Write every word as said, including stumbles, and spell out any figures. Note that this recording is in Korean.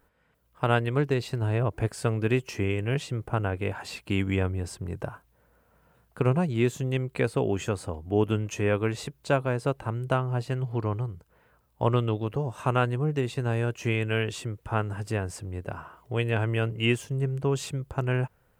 하나님을 대신하여 백성들이 죄인을 심판하게 하시기 위함이었습니다. 그러나 예수님께서 오셔서 모든 죄악을 십자가에서 담당하신 후로는 어느 누구도 하나님을 대신하여 죄인을 심판하지 않습니다. 왜냐하면 예수님도 심판을